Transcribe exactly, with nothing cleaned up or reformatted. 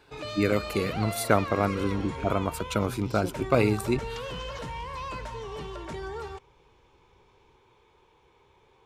Dire ok, non stiamo parlando dell'Inghilterra, ma facciamo finta di altri paesi.